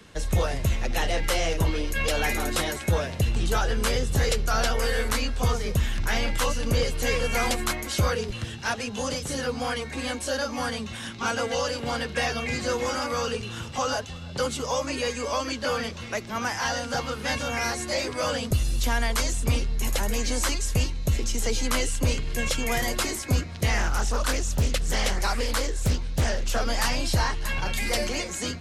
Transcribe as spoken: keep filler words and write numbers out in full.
Transport. I got that bag on me, feel like I'm transport. He dropped the mixtape, thought I would've reposted. I ain't posted mixtape cause I don't f*** shorty. I be booted to the morning, P M to the morning. My little Wody wanna bag him, he just wanna roll it. Hold up, don't you owe me, yeah you owe me, don't it? Like I'm an island of adventure, how I stay rolling. Tryna diss me, I need you six feet. She say she miss me, then she wanna kiss me. Damn, I'm so crispy, Zan got me dizzy. Tell me I ain't shy, I keep that glitzy.